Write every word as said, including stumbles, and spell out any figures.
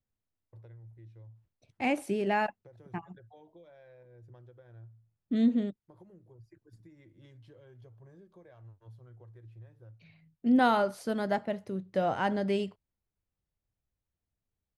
portare in ufficio. Eh sì, la... Perciò si spende poco e si mangia bene. Mhm. Ma comunque, sì, questi, il, gi- il giapponese e il coreano non sono il quartiere cinese? No, sono dappertutto. Hanno dei